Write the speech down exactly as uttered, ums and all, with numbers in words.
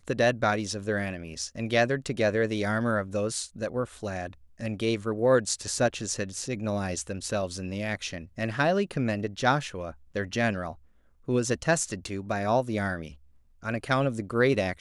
the dead bodies of their enemies, and gathered together the armor of those that were fled, and gave rewards to such as had signalized themselves in the action, and highly commended Joshua, their general, who was attested to by all the army, on account of the great action